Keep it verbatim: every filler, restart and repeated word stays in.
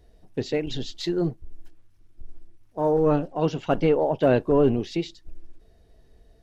besættelsestiden, og øh, også fra det år, der er gået nu sidst.